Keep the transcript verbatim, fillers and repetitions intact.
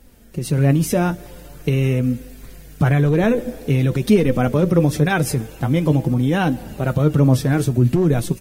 que se organiza eh, para lograr eh, lo que quiere, para poder promocionarse, también como comunidad, para poder promocionar su cultura, su